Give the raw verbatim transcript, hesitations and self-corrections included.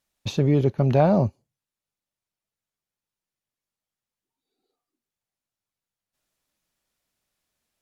Nice of you to come down.